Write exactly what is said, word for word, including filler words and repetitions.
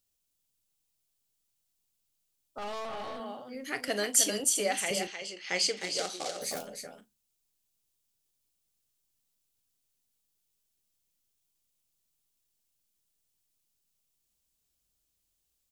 哦，因为他可能情节还是还是还是比较好的，是吧？是吧？